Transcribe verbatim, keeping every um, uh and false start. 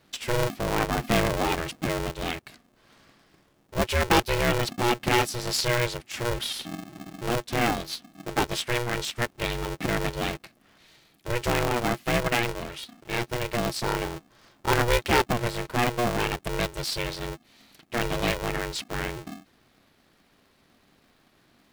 It's true for one of our favorite writers, Peter LeBlanc. What you're about to hear in this podcast is a series of truths, no tales, about the Streamrun strip game on Pyramid Lake. We join one of our favorite anglers, Anthony Golisano, on a recap of his incredible run at the mid this season during the late winter and spring.